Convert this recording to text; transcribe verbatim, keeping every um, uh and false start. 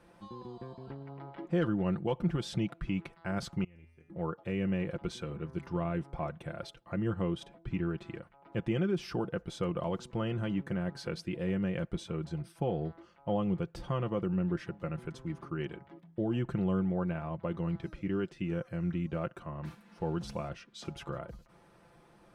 Hey everyone, welcome to a sneak peek Ask Me Anything, or A M A episode of the Drive podcast. I'm your host, Peter Attia. At the end of this short episode, I'll explain how you can access the A M A episodes in full, along with a ton of other membership benefits we've created. Or you can learn more now by going to peterattiamd.com forward slash subscribe.